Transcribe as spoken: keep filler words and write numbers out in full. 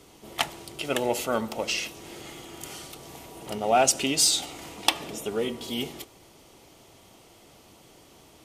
Give it a little firm push. And the last piece is the RAID key.